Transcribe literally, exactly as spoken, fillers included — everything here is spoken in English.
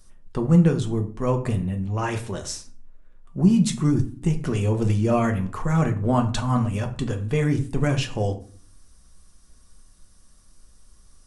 The windows were broken and lifeless. Weeds grew thickly over the yard and crowded wantonly up to the very threshold.